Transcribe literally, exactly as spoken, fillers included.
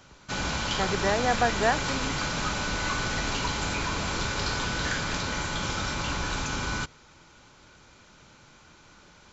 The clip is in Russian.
Когда я богатый.